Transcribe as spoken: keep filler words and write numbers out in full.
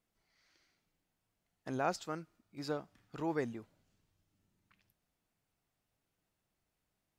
And last one is a row value.